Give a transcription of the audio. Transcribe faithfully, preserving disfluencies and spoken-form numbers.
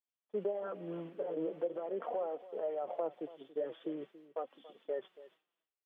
چې دا درباري خواست یا خواست سیاسي خواست سیاسي